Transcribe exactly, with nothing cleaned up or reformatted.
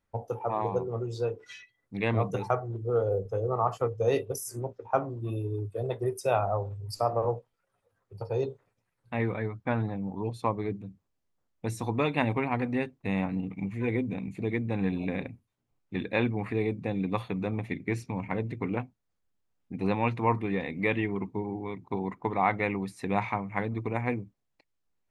نط الحبل ده اه اللي ملوش زي. جامد نط ده. الحبل ب- تقريبا عشر دقايق بس، نط الحبل كأنك جريت ساعة أو ساعة إلا ربع. متخيل؟ ايوه ايوه فعلا يعني الموضوع صعب جدا. بس خد بالك يعني كل الحاجات ديت يعني مفيدة جدا، مفيدة جدا لل... للقلب، ومفيدة جدا لضخ الدم في الجسم والحاجات دي كلها. انت زي ما قلت برضو يعني الجري وركوب وركوب وركوب العجل والسباحة والحاجات دي كلها حلوة.